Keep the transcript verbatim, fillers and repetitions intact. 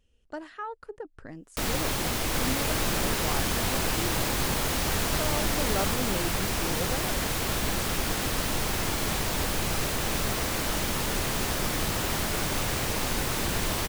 But how could the prince do it? So the lovely maiden flew away.